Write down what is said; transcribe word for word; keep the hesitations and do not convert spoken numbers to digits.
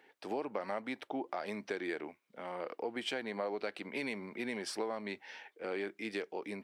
tvorba nábytku a interiéru. Obyčajným alebo takým iným, inými slovami ide o